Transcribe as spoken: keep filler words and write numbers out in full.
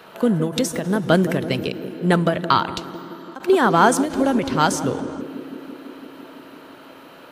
को नोटिस करना बंद कर देंगे। नंबर आठ, अपनी आवाज में थोड़ा मिठास लो।